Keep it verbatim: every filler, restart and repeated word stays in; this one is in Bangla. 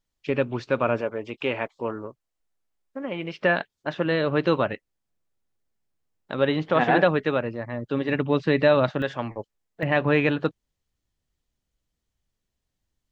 সেটা বুঝতে পারা যাবে যে কে হ্যাক করলো। মানে এই জিনিসটা আসলে হইতেও পারে। আবার এই জিনিসটা হ্যাঁ, অসুবিধা হইতে পারে যে হ্যাঁ তুমি যেটা বলছো এটাও আসলে সম্ভব, হ্যাক হয়ে গেলে তো